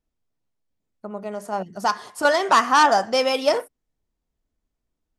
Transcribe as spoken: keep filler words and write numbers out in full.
Como que no saben. O sea, son la embajada. Deberían.